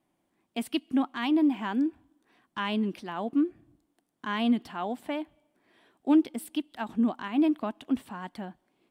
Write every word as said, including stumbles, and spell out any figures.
Es gibt nur einen Herrn, einen Glauben, eine Taufe und es gibt auch nur einen Gott und Vater,